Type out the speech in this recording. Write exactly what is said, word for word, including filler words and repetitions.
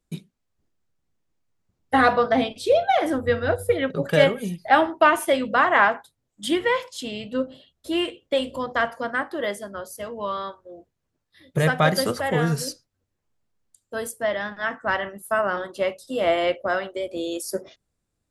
Tá bom da gente ir mesmo, viu, meu filho? Eu Porque quero ir. é um passeio barato, divertido, que tem contato com a natureza. Nossa, eu amo. Só que eu Prepare tô suas esperando, coisas. tô esperando a Clara me falar onde é que é, qual é o endereço.